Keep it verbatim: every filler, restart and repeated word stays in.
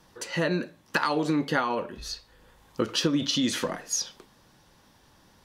ten thousand calories of chili cheese fries.